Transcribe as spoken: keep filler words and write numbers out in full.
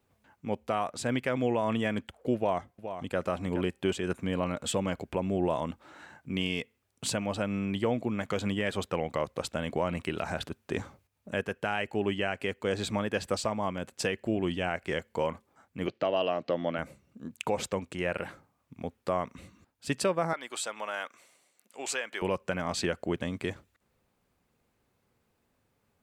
Mutta se, mikä mulla on jäänyt kuva, mikä taas niin kuin liittyy siitä, että millainen somekupla mulla on, niin semmoisen jonkunnäköisen jeesustelun kautta sitä niin kuin ainakin lähestyttiin. Että tämä ei kuulu jääkiekkoon, ja siis mä oon itse sitä samaa mieltä, että se ei kuulu jääkiekkoon. Niin kuin tavallaan tommonen koston kierre, mutta sitten se on vähän niin kuin semmoinen useampi ulotteinen asia kuitenkin.